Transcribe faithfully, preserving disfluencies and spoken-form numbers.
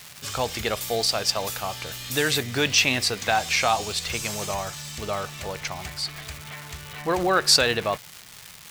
difficult to get a full-size helicopter. There's a good chance that that shot was taken with our, with our electronics. We're, we're excited about